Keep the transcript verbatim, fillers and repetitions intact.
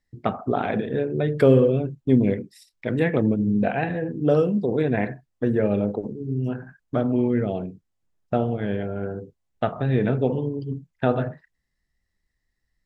tập lại để lấy cơ á. Nhưng mà cảm giác là mình đã lớn tuổi rồi nè, bây giờ là cũng ba mươi rồi, xong rồi ờ, tập á thì nó cũng sao ta,